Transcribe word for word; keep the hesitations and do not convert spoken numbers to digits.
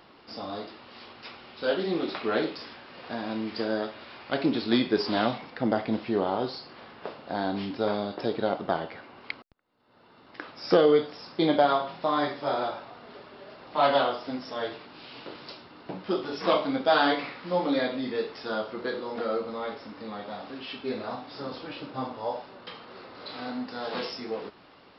side. So everything looks great, and uh, I can just leave this now, come back in a few hours and uh, take it out the bag. So it's been about five, uh, five hours since I put the stuff in the bag. Normally I'd leave it uh, for a bit longer overnight, something like that, but it should be enough. So I'll switch the pump off and uh, let's see what we